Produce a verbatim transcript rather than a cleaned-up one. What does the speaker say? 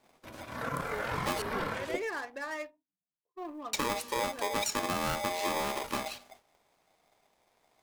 ไม่ได้อยากได้ความหวังเลย